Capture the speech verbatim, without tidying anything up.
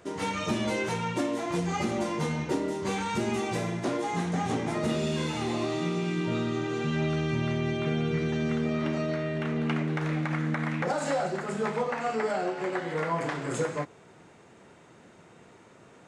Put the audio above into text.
Gracias, esto ha sido Foto Natural, un tema que grabamos en el tercer